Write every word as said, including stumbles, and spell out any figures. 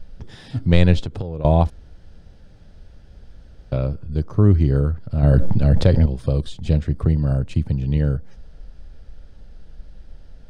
managed to pull it off. Uh, the crew here, our our technical folks, Gentry Creamer, our chief engineer,